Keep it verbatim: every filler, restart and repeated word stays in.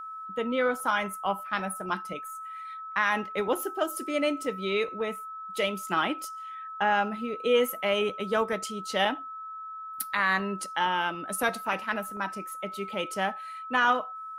the neuroscience of HANA Semantics. And it was supposed to be an interview with James Knight, um, who is a, a yoga teacher and um, a certified HANA Semantics educator. Now,